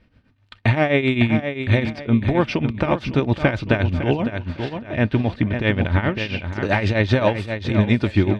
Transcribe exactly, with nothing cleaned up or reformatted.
Hij, hij heeft een borgsom betaald van tweehonderdvijftigduizend dollar. En toen mocht hij meteen weer naar huis. Hij zei zelf in een interview,